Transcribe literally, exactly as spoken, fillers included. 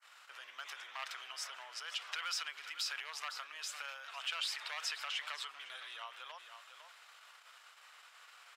evenimente din martie o mie nouă sute nouăzeci, trebuie să ne gândim serios dacă nu este aceeași situație ca și cazul mineriadelor.